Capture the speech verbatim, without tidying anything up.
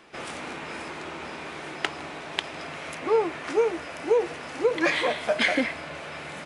Woo, woo, woo, woo.